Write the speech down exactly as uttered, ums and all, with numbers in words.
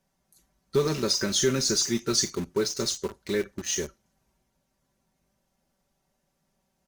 Todas las canciones escritas y compuestas por Claire Boucher.